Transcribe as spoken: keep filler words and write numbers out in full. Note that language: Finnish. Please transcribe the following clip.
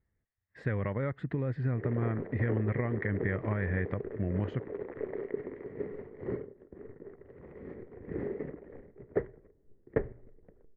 Seuraava jakso tulee sisältämään hieman rankempia aiheita, muun muassa